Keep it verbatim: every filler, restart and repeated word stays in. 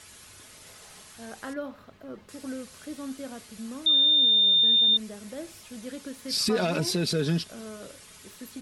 Heu, alors, heu, pour le présenter rapidement, hein, heu, Benjamin Derbès, je dirais que ses Sì, ah, travaux, se se gente heu, se